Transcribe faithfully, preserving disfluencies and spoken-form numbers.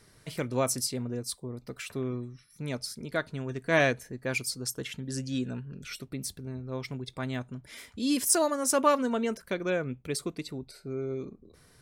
Нахер двадцать семь дает скоро, так что нет, никак не увлекает и кажется достаточно безыдейным, что, в принципе, должно быть понятно. И в целом она забавный момент, когда происходят эти вот...